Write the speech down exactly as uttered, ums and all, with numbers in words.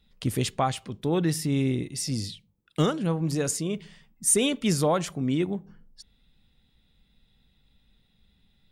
que fez parte por todos esse, esses anos, né, vamos dizer assim, cem episódios comigo.